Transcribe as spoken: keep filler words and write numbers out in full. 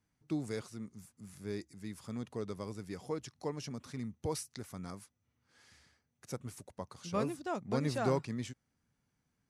ואיך זה, ו, ויבחנו את כל הדבר הזה, ויכול להיות שכל מה שמתחיל עם פוסט לפניו, קצת מפוקפק עכשיו. בוא נבדוק, בוא, בוא נבדוק אם מישהו...